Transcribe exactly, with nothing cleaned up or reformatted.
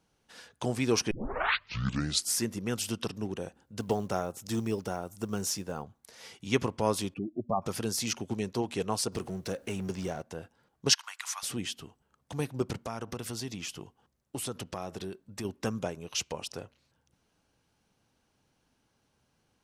Convida os cristãos de sentimentos de ternura, de bondade, de humildade, de mansidão. E a propósito, o Papa Francisco comentou que a nossa pergunta é imediata. Mas como é que eu faço isto? Como é que me preparo para fazer isto? O Santo Padre deu também a resposta.